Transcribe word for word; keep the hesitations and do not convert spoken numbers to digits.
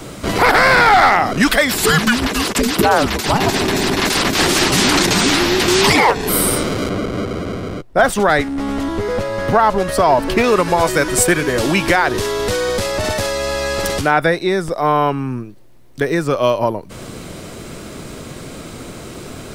Ha-ha! You can't see me! That's right. Problem solved. Kill the monster at the Citadel. We got it. Now there is um there is a uh, hold on.